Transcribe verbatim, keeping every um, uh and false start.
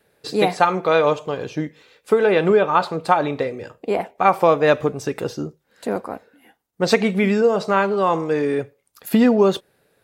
Ja. Det samme gør jeg også, når jeg er syg. Føler jeg, nu er jeg rask, nu tager jeg lige en dag mere. Ja. Bare for at være på den sikre side. Det var godt. Ja. Men så gik vi videre og snakkede om øh, fire ugers